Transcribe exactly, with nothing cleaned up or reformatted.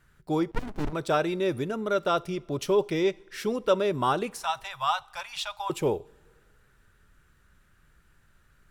કોઈપણ કર્મચારીને વિનમ્રતાથી પૂછો કે શું તમે માલિક સાથે વાત કરી શકો છો.